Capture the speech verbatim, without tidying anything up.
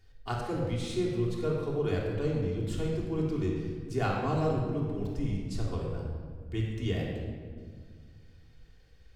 আজকাল বিশ্বের রোজকার খবর এতটাই নিরুৎসাহিত করে তোলে যে আমার আর ওগুলো পড়তে ইচ্ছা করে না। ব্যক্তি এক